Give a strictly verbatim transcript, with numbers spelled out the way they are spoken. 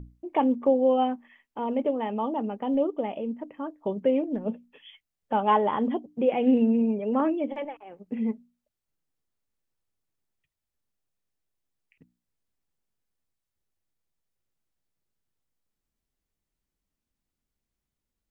canh cua, à, nói chung là món nào mà có nước là em thích hết, hủ tiếu nữa. Còn anh là anh thích đi ăn những món như thế nào?